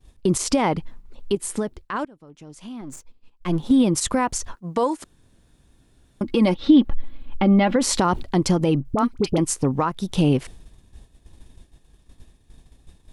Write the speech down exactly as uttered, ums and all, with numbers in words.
Instead, it slipped out of Ojo's hands, and he and Scraps both in a heap and never stopped until they bumped against the rocky cave.